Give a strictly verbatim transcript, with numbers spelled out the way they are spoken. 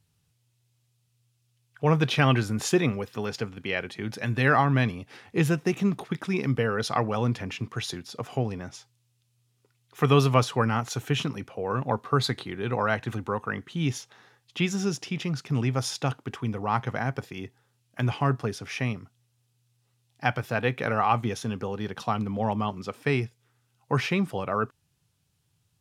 One of the challenges in sitting with the list of the Beatitudes, and there are many, is that they can quickly embarrass our well-intentioned pursuits of holiness. For those of us who are not sufficiently poor, or persecuted, or actively brokering peace, Jesus' teachings can leave us stuck between the rock of apathy and the hard place of shame. Apathetic at our obvious inability to climb the moral mountains of faith, or shameful at our